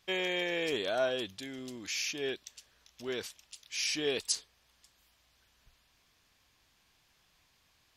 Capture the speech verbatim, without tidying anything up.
Hey, I do shit with shit.